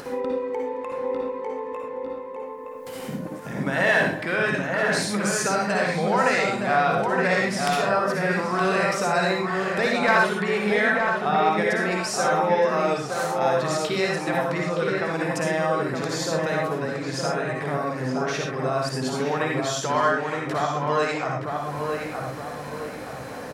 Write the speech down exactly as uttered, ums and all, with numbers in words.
Amen. Good Christmas Sunday morning. Uh, three days. Uh, it's been really exciting. Thank you guys for being here. Uh, we got to meet several of uh, just kids and different people that are coming in town, and just so thankful that you decided to come and worship with us this morning to start probably. Uh, probably. Uh,